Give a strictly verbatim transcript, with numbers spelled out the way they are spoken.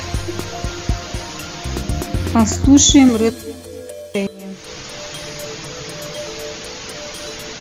Послушаем рэп.